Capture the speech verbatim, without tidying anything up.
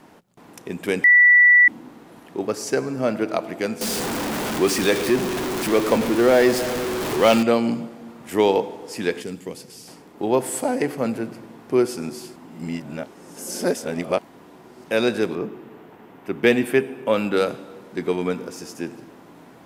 In twenty over seven hundred applicants were selected through a computerized random draw selection process. Over five hundred persons made eligible to benefit under the government-assisted